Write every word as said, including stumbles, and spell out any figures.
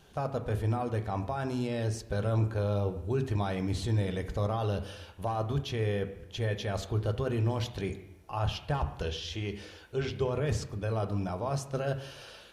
Tată, pe final de campanie, sperăm că ultima emisiune electorală va aduce ceea ce ascultătorii noștri așteaptă și își doresc de la dumneavoastră,